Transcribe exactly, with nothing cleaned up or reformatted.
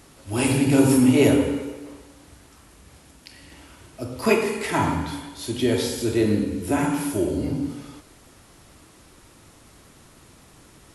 Where do we go from here? A quick count suggests that in that form,